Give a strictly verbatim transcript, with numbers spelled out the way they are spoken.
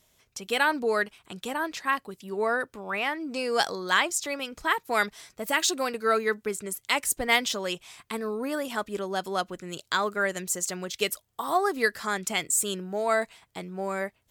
to get on board and get on track with your brand new live streaming platform that's actually going to grow your business exponentially and really help you to level up within the algorithm system, which gets all of your content seen more and more